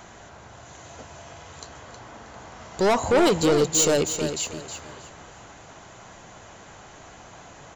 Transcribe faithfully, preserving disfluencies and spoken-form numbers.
Плохое делать чай пить.